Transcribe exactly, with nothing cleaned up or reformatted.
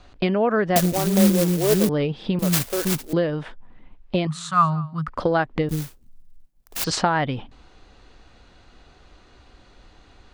In order that one may live worthily, he must first live, and so with collective society.